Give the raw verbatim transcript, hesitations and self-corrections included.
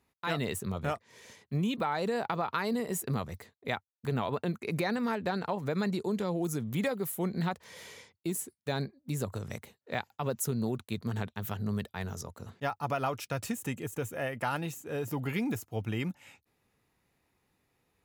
Eine ja. ist immer weg. Ja. Nie beide, aber eine ist immer weg. Ja, genau. Und gerne mal dann auch, wenn man die Unterhose wiedergefunden hat, ist dann die Socke weg. Ja, aber zur Not geht man halt einfach nur mit einer Socke. Ja, aber laut Statistik ist das äh, gar nicht äh, so gering, das Problem.